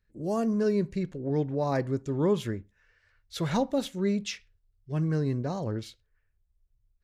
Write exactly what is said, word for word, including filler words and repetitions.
One million people worldwide with the rosary. So help us reach one million dollars